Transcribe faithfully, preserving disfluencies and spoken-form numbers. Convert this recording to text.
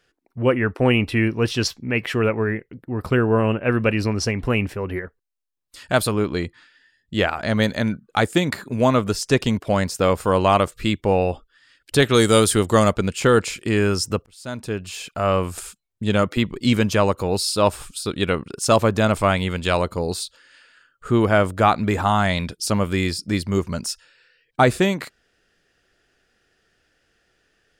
what you're pointing to. Let's just make sure that we're we're clear. We're on everybody's on the same playing field here. Absolutely. Yeah. I mean, and I think one of the sticking points, though, for a lot of people, particularly those who have grown up in the church, is the percentage of, you know, people, evangelicals, self, you know, self-identifying evangelicals who have gotten behind some of these these movements. I think